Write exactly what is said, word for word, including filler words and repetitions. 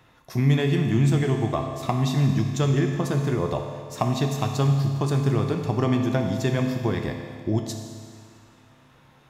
국민의힘 윤석열 후보가 삼십육 점 일 퍼센트를 얻어 삼십사 점 구 퍼센트를 얻은 더불어민주당 이재명 후보에게